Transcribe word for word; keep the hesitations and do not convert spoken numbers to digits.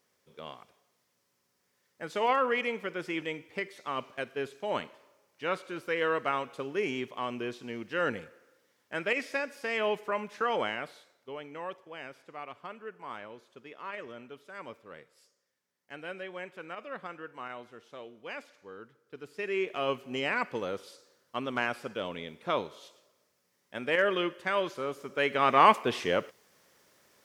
God. And so our reading for this evening picks up at this point, just as they are about to leave on this new journey. And they set sail from Troas, going northwest about a hundred miles to the island of Samothrace. And then they went another hundred miles or so westward to the city of Neapolis on the Macedonian coast. And there Luke tells us that they got off the ship